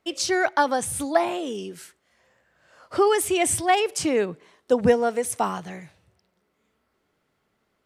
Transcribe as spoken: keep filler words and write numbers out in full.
nature of a slave. Who is he a slave to? The will of his Father.